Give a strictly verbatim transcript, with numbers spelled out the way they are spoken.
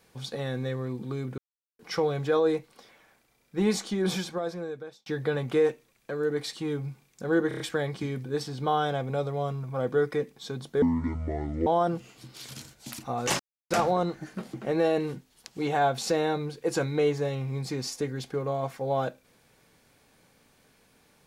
and they were lubed with petroleum jelly. These cubes are surprisingly the best you're gonna get. A Rubik's Cube, a Rubik's brand cube. This is mine. I have another one, but I broke it, so it's buried in my lawn. Uh, that one. And then we have Sam's. It's amazing. You can see the stickers peeled off a lot.